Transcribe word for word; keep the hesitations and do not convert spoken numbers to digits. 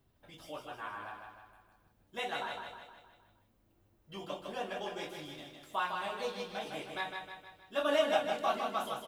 พี่โทษมานานแล้วเล่นอะไรอยู่กับเพื่อนในบนเวทีเนี่ยฟังไหมได้ยินไหมเห็นไหมแล้วมาเล่นแบบนี้ตอนที่มันมาสด